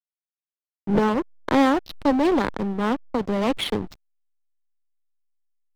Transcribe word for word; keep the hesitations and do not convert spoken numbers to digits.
Now I asked for Mela and Mark for directions.